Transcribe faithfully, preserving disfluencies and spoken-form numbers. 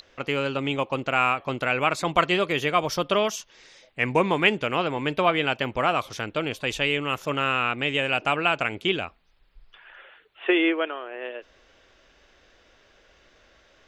partido del domingo contra, contra el Barça, un partido que os llega a vosotros en buen momento, ¿no? De momento va bien la temporada, José Antonio, estáis ahí en una zona media de la tabla tranquila. Sí, bueno, eh,